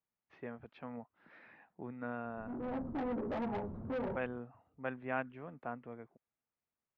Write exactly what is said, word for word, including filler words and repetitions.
Insieme facciamo un, un bel, un bel viaggio, intanto che